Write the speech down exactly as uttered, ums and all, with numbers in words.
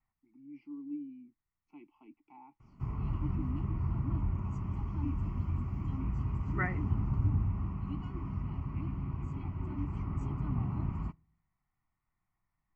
leisurely type hike paths, which is nice. Right.